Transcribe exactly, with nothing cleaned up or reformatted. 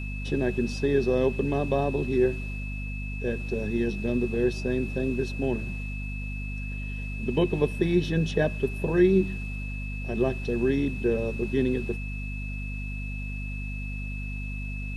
And I can see as I open my Bible here that uh, he has done the very same thing this morning. The book of Ephesians chapter three, I'd like to read uh, beginning at the